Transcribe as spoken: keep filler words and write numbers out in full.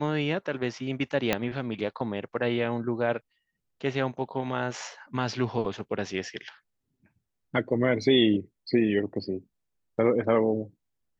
día, tal vez sí invitaría a mi familia a comer por ahí a un lugar que sea un poco más, más lujoso, por así decirlo. A comer, sí, sí, yo creo que sí. Pero es algo.